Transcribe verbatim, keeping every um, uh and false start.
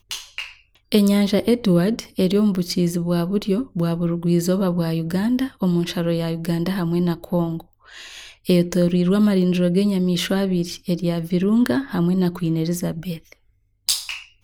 Enyanja Edward eri omu bukiizi bwa buryo bwa burugwizooba bwa Uganda omu nsharo ya Uganda hamwe na Congo. Eyetoreirwe amarindiro g'enyamaishwa abiri erya Virunga hamwe na Queen Elizabeth.